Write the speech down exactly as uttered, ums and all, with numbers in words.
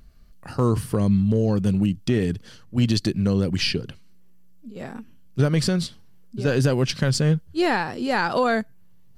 her from more than we did. We just didn't know that we should. Yeah. Does that make sense? Is yeah. that is that what you're kind of saying? Yeah, yeah. Or